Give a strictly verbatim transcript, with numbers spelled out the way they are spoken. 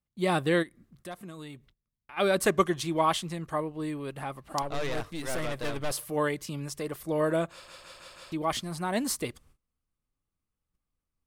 Yeah, they're definitely. I'd say Booker G. Washington probably would have a problem oh, yeah. with saying that they're them. the best four A team in the state of Florida. Washington's not in the state.